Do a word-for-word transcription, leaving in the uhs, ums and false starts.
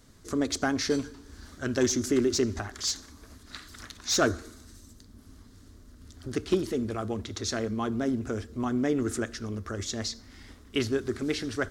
from expansion and those who feel its impacts. So, the key thing that I wanted to say, and my main, per- my main reflection on the process, is that the Commission's